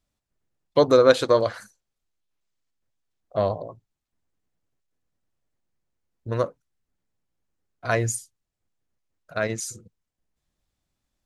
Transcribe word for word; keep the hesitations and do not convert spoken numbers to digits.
اتفضل يا باشا طبعا. اه. من... عايز عايز